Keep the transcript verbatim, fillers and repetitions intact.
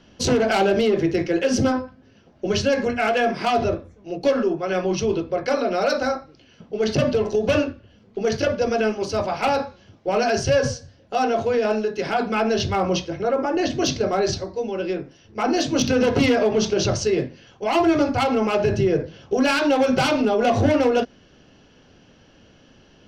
صورة إعلامية في تلك الأزمة، ومش نلقوا الإعلام حاضر من كله معناها موجود تبارك الله نهارتها، ومش تبدا القبل ومش تبدا من المصافحات، وعلى أساس أنا خويا الاتحاد ما عندناش معاه مشكلة، احنا ما عندناش مشكلة مع رئيس الحكومة ولا غيره، ما عندناش مشكلة ذاتية أو مشكلة شخصية، وعمرنا ما نتعاملوا مع الذاتيات، ولا عمنا ولد عمنا ولا خونا ولا